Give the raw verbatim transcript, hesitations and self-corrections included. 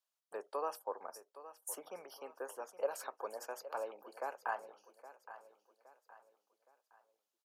De todas formas, de todas formas siguen vigentes las eras japonesas para indicar años.